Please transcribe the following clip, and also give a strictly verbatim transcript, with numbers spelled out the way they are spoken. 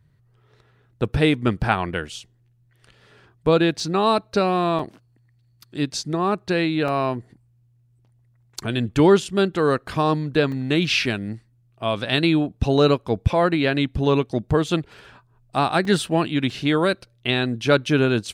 The Pavement Pounders. But it's not uh, it's not a uh, an endorsement or a condemnation of any political party, any political person. Uh, I just want you to hear it and judge it at its